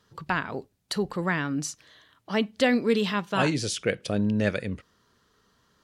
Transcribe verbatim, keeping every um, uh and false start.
talk about, talk around. I don't really have that. I use a script. I never improv.